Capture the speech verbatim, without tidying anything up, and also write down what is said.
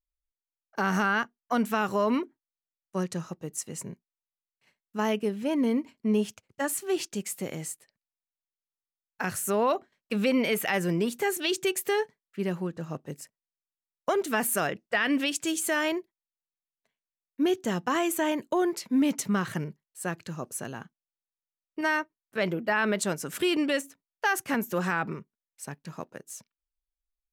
»Aha, und warum?« wollte Hoppitz wissen. »Weil Gewinnen nicht das Wichtigste ist.« »Ach so, Gewinnen ist also nicht das Wichtigste?« wiederholte Hoppitz. »Und was soll dann wichtig sein?« »Mit dabei sein und mitmachen«, sagte Hopsala. »Na, wenn du damit schon zufrieden bist, das kannst du haben«, sagte Hoppitz.